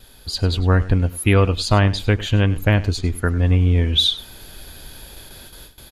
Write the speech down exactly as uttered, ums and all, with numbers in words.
has worked in the field of science fiction and fantasy for many years.